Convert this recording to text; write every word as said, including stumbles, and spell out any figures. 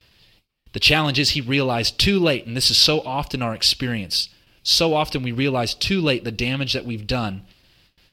The challenge is he realized too late, and this is so often our experience. So often we realize too late the damage that we've done.